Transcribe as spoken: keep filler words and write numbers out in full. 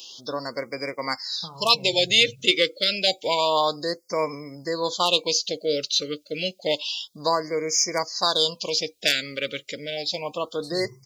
drone per vedere com'è. Oh, però sì. Devo dirti che quando ho detto devo fare questo corso, che comunque voglio riuscire a fare entro settembre, perché me lo sono proprio detto,